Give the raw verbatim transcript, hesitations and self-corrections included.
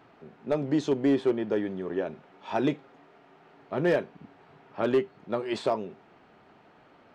ng biso-biso ni Dayunyur yan. Halik. Ano yan? Halik ng isang